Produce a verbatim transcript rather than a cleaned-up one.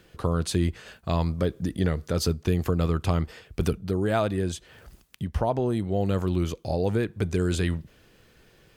currency. Um, but, you know, that's a thing for another time. But the, the reality is you probably won't ever lose all of it, but there is a